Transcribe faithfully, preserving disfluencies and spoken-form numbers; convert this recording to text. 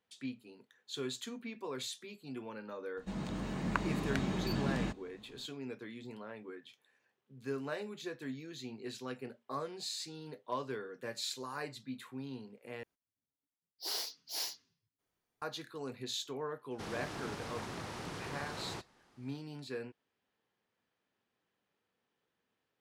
speaking. So as two people are speaking to one another, if they're using language, assuming that they're using language, the language that they're using is like an unseen other that slides between, and logical and historical record of past meanings and